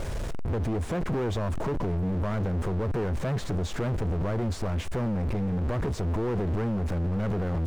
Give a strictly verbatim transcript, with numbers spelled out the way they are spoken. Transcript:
But the effect wears off quickly when you buy them for what they are thanks to the strength of the writing slash filmmaking and the buckets of gore they bring with them whenever they're on